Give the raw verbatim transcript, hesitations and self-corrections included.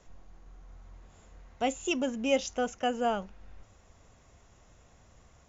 спасибо сбер что сказал